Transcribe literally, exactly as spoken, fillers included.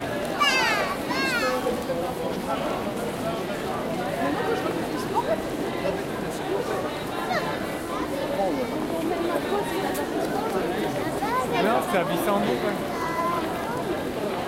Non, c'est à Bissandou, quoi.